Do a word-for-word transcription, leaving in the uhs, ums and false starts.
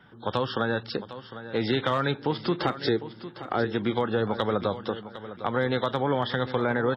কথাও শোনা যাচ্ছে। এই যে কারণেই প্রস্তুত থাকছে আর যে বিপর্যয় মোকাবেলা দপ্তর। আমরা এই নিয়ে কথা বলবো, আমার সঙ্গে ফোন লাইনে রয়েছে